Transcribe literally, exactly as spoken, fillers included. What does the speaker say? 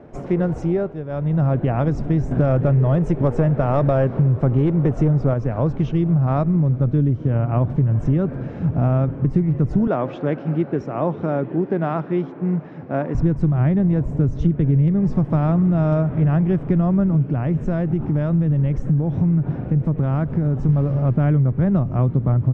finanziert. Wir werden innerhalb Jahresfrist äh, dann neunzig Prozent der Arbeiten vergeben bzw. ausgeschrieben haben und natürlich äh, auch finanziert. Äh, bezüglich der Zulaufstrecken gibt es auch äh, gute Nachrichten. Äh, es wird zum einen jetzt das G I P E-Genehmigungsverfahren äh, in Angriff genommen und gleichzeitig werden wir in den nächsten Wochen den Vertrag äh, zur Erteilung der Brenner Autobahn